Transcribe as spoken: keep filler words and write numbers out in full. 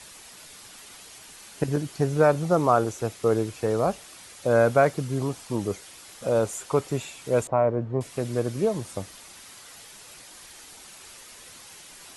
Kedi, kedilerde de maalesef böyle bir şey var. Ee, belki duymuşsundur. Ee, Scottish vesaire cins kedileri biliyor musun?